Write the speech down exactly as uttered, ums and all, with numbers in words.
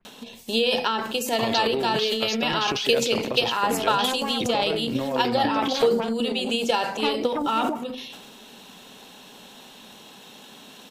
ये आपके सरकारी कार्यालय में आपके क्षेत्र के आसपास ही दी जाएगी। अगर आपको दूर भी दी जाती है तो आप